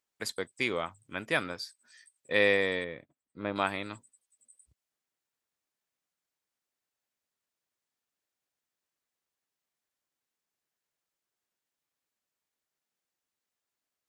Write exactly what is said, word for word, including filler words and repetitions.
perspectiva, ¿me entiendes? Eh, Me imagino.